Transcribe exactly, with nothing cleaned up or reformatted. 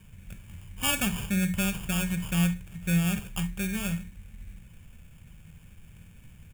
How does Singapore solve the job loss of the war?